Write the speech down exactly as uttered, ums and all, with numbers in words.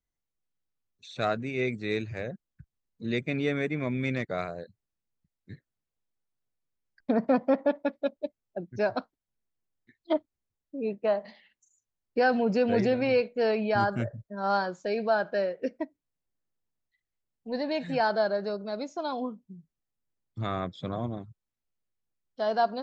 शादी एक जेल है, लेकिन ये मेरी मम्मी ने कहा है। अच्छा, ठीक है। क्या मुझे सही मुझे था भी ना? एक याद। हाँ, सही बात है। मुझे भी एक याद आ रहा है, जोक मैं भी सुनाऊं। हाँ, आप सुनाओ ना। शायद आपने